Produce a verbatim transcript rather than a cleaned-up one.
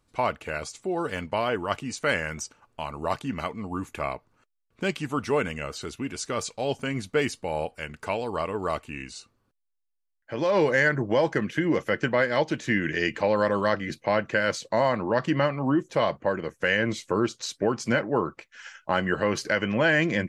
podcast for and by Rockies fans on Rocky Mountain Rooftop. Thank you for joining us as we discuss all things baseball and Colorado Rockies. Hello and welcome to Affected by Altitude, a Colorado Rockies podcast on Rocky Mountain Rooftop, part of the Fans First Sports Network. I'm your host, Evan Lang, and